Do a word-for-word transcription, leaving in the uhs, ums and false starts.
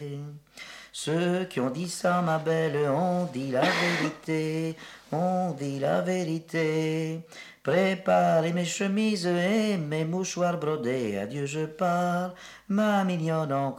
Ceux qui ont dit ça, ma belle, ont dit la vérité, ont dit la vérité. Préparez mes chemises et mes mouchoirs brodés, adieu je pars, ma mignonne en